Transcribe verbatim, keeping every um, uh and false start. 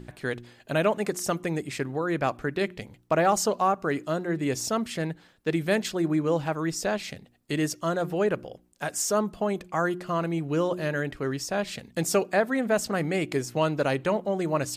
accurate, and I don't think it's something that you should worry about predicting. But I also operate under the assumption that eventually we will have a recession. It is unavoidable. At some point, our economy will enter into a recession. And so every investment I make is one that I don't only want to